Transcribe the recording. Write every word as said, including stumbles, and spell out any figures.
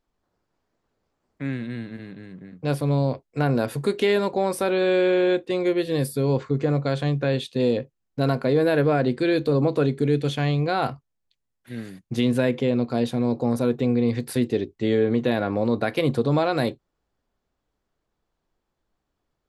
うんうんうんうんだからその、なんだ、副系のコンサルティングビジネスを副系の会社に対して、だなんか言うなれば、リクルート、元リクルート社員がうん。うん。人材系の会社のコンサルティングについてるっていうみたいなものだけにとどまらない